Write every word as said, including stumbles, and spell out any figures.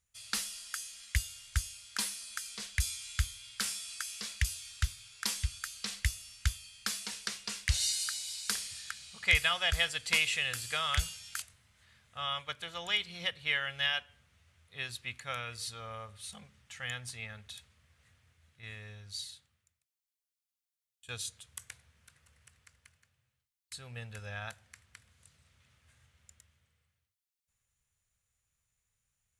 Okay, now that hesitation is gone, um, but there's a late hit here, and that is because uh, some transient is just zoom into that.